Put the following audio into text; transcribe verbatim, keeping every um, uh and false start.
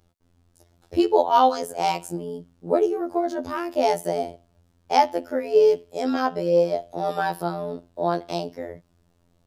People always ask me, where do you record your podcast at? At the crib, in my bed, on my phone, on Anchor.